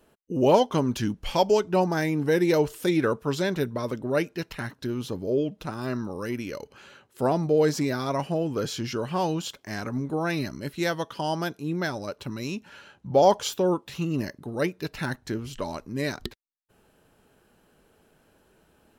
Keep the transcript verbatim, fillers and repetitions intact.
Welcome to Public Domain Video Theater presented by the great detectives of old-time radio. From Boise, Idaho, this is your host, Adam Graham. If you have a comment, email it to me, box thirteen at great detectives dot net.